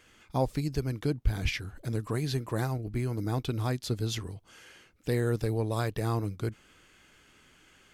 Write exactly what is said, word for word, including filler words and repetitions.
I'll feed them in good pasture, and their grazing ground will be on the mountain heights of Israel. There they will lie down on good